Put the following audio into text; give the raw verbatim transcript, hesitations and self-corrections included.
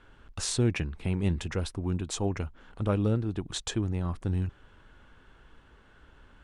A surgeon came in to dress the wounded soldier, and I learned that it was two in the afternoon.